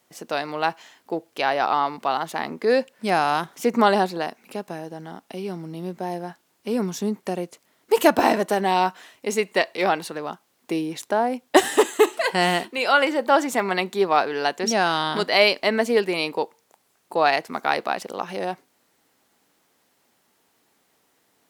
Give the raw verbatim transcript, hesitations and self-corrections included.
se toi mulle kukkia ja aamupalan sänkyyn. Jaa. Sitten mä olin ihan silleen, mikä päivä tänään? Ei oo mun nimipäivä, ei oo mun synttärit. Mikä päivä tänään? Ja sitten Johannes oli vaan, tiistai. Niin oli se tosi semmoinen kiva yllätys. Mutta en mä silti niinku koe, että mä kaipaisin lahjoja.